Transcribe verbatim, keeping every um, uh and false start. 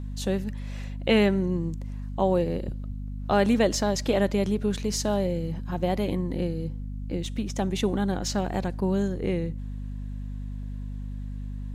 surfe. Øhm, og, øh, og alligevel så sker der det, at lige pludselig så øh, har hverdagen øh, øh, spist ambitionerne, og så er der gået øh,